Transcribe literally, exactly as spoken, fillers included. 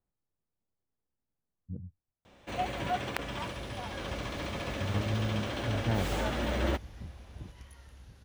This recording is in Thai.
อืมใช่ใช่